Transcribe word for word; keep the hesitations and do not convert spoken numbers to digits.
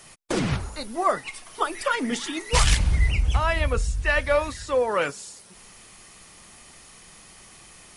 It worked! My time machine worked! I am a Stegosaurus!